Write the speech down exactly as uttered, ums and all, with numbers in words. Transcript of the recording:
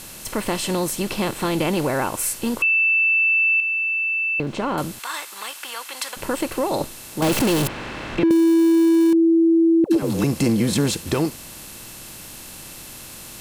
professionals you can't find anywhere else, including your job, but might be open to the perfect role, like me. LinkedIn users don't